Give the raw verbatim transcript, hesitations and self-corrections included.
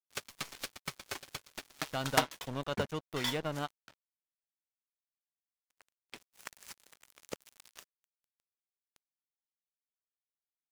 だんだんこの方ちょっと嫌だな。